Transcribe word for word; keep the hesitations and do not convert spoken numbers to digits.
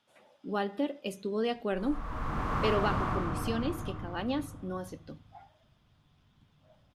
Walter estuvo de acuerdo, pero bajo condiciones que Cabañas no aceptó.